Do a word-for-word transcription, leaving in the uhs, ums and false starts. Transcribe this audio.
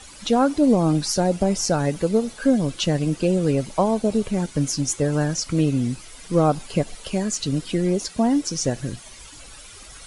jogged along side by side, the Little Colonel chatting gaily of all that had happened since their last meeting. Rob kept casting curious glances at her.